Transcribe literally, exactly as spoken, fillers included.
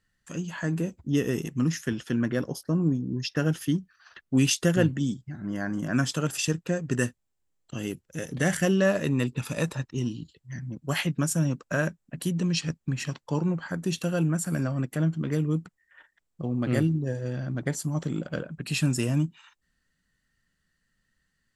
في اي حاجه ي- ملوش في في المجال اصلا، وي- ويشتغل فيه ويشتغل مم. بيه. يعني يعني انا اشتغل في شركه بده. طيب آه، ده خلى ان الكفاءات هتقل. يعني واحد مثلا يبقى اكيد ده مش هت مش هتقارنه بحد يشتغل مثلا، لو هنتكلم في مجال الويب او مم. مجال آه، مجال صناعه الابلكيشنز يعني.